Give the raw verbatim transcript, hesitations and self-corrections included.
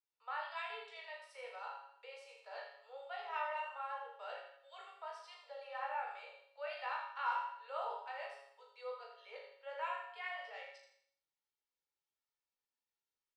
मालगाड़ी ट्रेनक सेवा बेसीतर मुंबई हावड़ा मार्ग पर पूर्व पश्चिम गलियारा में कोयला आ लौह अयस्क उद्योगक लेल प्रदान कयल जाइत